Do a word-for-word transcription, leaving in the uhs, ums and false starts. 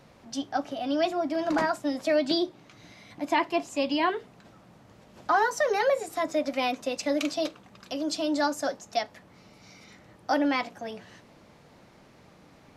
G. Okay, anyways, we're doing the battles in the trilogy. Attack Obsidian. Also, Nemesis has an advantage because it can change. It can change also its dip automatically.